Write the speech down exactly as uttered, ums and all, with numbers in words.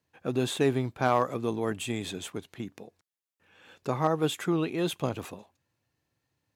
of the saving power of the Lord Jesus with people. The harvest truly is plentiful,